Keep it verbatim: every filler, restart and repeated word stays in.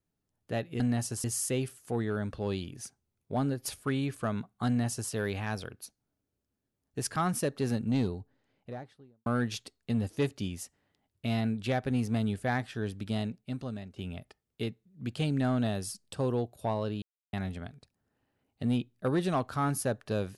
that is safe for your employees, one that's free from unnecessary hazards. This concept isn't new. It actually emerged in the fifties, and Japanese manufacturers began implementing it. It became known as total quality management. And the original concept of